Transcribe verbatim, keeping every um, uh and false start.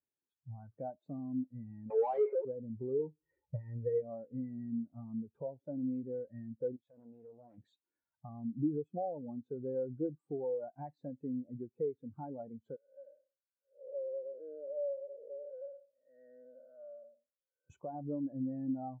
I've got some in white, red, and blue, and they are in um, the twelve centimeter and thirty centimeter lengths. Um, these are smaller ones, so they are good for uh, accenting your case and highlighting certain describe them, and then uh,